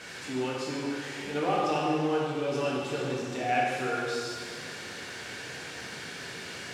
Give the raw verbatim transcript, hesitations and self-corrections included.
if you want to. In the Rob Zombie one, he goes on to kill his dad first.